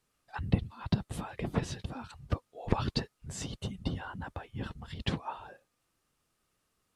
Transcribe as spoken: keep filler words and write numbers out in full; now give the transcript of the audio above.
An den Marterpfahl gefesselt waren, beobachteten sie die Indianer bei ihrem Ritual.